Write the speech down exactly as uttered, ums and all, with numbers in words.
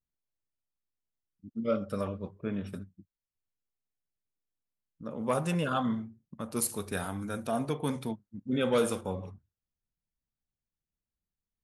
لا انت لخبطتني في ده. لا وبعدين يا عم ما تسكت يا عم، ده انتوا عندكم انتوا الدنيا بايظه خالص.